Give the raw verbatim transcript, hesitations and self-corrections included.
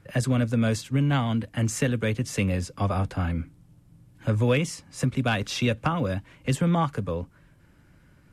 as one of the most renowned and celebrated singers of our time. Her voice, simply by its sheer power, is remarkable.